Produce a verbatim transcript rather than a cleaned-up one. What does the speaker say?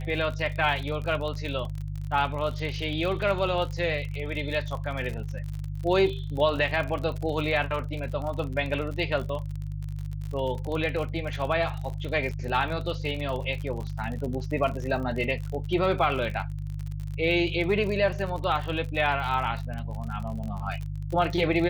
পেলে হচ্ছে একটা ইয়র্কার বল ছিল, তারপর হচ্ছে সেই ইয়র্কার বলে হচ্ছে এবি ডিভিলিয়ার্স ছক্কা মেরে ফেলছে। ওই বল দেখার পর তো কোহলি আর ওর টিমে, তখন তো বেঙ্গালুরুতেই খেলতো, তো কোহলি আর ওর টিমে সবাই হকচকায় গেছিল। আমিও তো সেমই একই অবস্থা, আমি তো বুঝতেই পারতেছিলাম না যে এটা ও কিভাবে পারলো এটা। এই এবি ডিভিলিয়ার্স এর মতো আসলে প্লেয়ার আর আসবে না কখনো আমার মনে হয়। তোমার কি এবি ডিভিলিয়ার্স